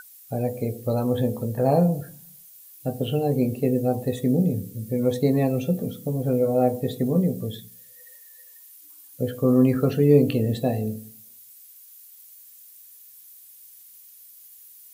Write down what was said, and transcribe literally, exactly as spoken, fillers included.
para que podamos encontrar la persona a quien quiere dar testimonio, pero nos tiene a nosotros. ¿Cómo se le va a dar testimonio? Pues, pues con un hijo suyo en quien está Él.